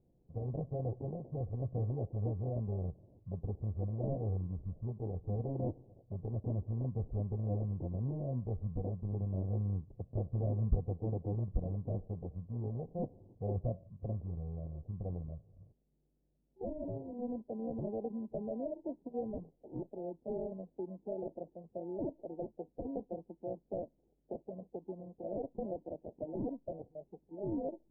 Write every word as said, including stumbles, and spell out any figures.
Con el resto de los colegios, en estos días que ya llevan de, de presencialidad desde el diecisiete de febrero, de tener conocimientos si han tenido algún inconveniente, si por ahí tuvieron algún, efectuado algún protocolo COVID para un caso positivo y eso, o está tranquilo, digamos, sin problema. No hemos tenido mayores inconvenientes, sí hemos aprovechado nuestro inicio de la presencialidad por dos cuestiones, por supuesto, cuestiones que tienen que ver con lo protocolario, con las necesidades,